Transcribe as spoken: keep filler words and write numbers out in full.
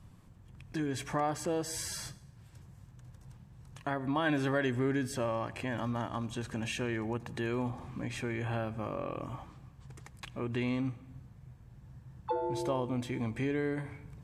through this process. Our mine is already rooted, so I can't. I'm not. I'm just gonna show you what to do. Make sure you have uh, Odin installed into your computer.